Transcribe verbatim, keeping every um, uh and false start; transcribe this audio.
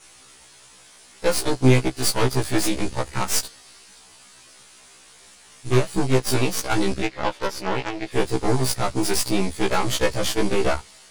Das und mehr gibt es heute für Sie im Podcast. Werfen wir zunächst einen Blick auf das neu eingeführte Bonuskartensystem für Darmstädter Schwimmbäder.